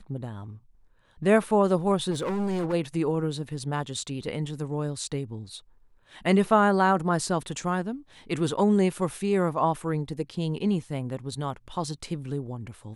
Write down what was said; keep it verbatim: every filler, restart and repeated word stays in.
madame. Therefore the horses only await the orders of His Majesty to enter the royal stables. And if I allowed myself to try them, it was only for fear of offering to the king anything that was not positively wonderful.